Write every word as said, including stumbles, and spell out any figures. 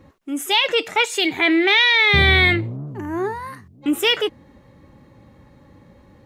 نسيتي تخشي الحمام. آه؟ نسيتي